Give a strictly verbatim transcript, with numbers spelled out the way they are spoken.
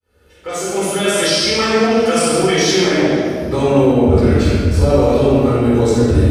Ca să construiască și mai mult, ca să fure și mai mult. Domnul Petrece, slavă Domnului care nu-i poți căpi.